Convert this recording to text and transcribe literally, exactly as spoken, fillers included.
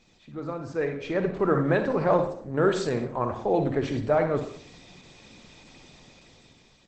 She goes on to say she had to put her mental health nursing on hold because she's diagnosed